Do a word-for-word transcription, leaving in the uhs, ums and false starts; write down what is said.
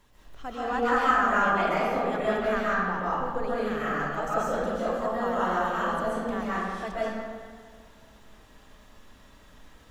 พอดีว่าทางเราได้ส่งเรื่องไปทางบอกผู้บริหารแล้วก็ส่วนที่เกี่ยวข้องเรียบร้อยแล้วค่ะจะมีการ